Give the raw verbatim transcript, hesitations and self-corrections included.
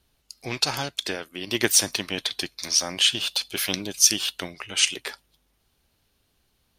Unterhalb der wenige Zentimeter dicken Sandschicht befindet sich dunkler Schlick.